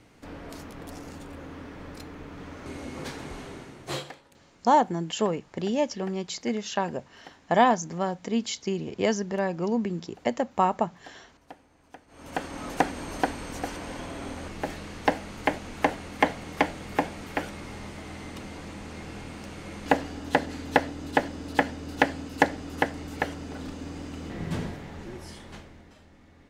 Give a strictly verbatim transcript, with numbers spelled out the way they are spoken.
Ладно, Джой, приятель, у меня четыре шага. Раз, два, три, четыре. Я забираю голубенький. Это папа.